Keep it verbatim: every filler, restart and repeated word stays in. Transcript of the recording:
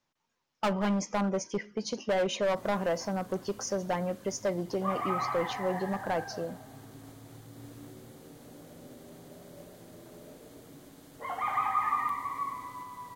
Афганистан достиг впечатляющего прогресса на пути к созданию представительной и устойчивой демократии.